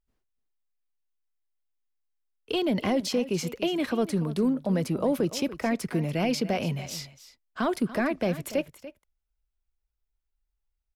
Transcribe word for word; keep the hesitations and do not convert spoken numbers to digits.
In- en uitcheck is het enige wat u moet doen om met uw O V-chipkaart te kunnen reizen bij N S. Houd uw kaart bij vertrek